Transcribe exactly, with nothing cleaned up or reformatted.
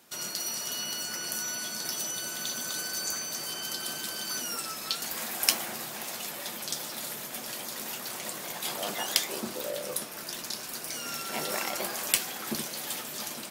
Dollar Tree blue and red.